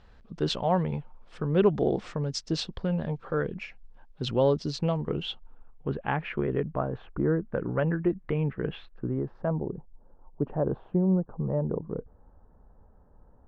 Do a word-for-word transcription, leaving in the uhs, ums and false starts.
But this army, formidable from its discipline and courage, as well as its numbers, was actuated by a spirit that rendered it dangerous to the assembly, which had assumed the command over it.